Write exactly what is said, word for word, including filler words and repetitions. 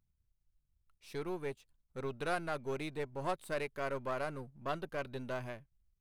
ਸ਼ੁਰੂ ਵਿੱਚ, ਰੁਦਰਾ ਨਾਗੋਰੀ ਦੇ ਬਹੁਤ ਸਾਰੇ ਕਾਰੋਬਾਰਾਂ ਨੂੰ ਬੰਦ ਕਰ ਦਿੰਦਾ ਹੈ।